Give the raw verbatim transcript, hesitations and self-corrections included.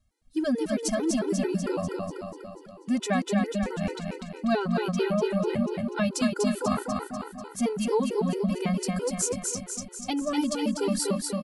You will never tell me where you go. The dragon replied, Well, my dear woman, I do go far. Then the old woman began to coax, And why do you go so?